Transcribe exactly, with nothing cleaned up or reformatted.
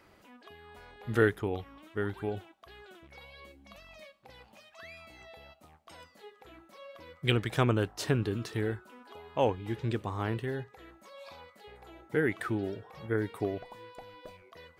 Very cool. Very cool. I'm gonna become an attendant here. Oh, you can get behind here? Very cool. Very cool.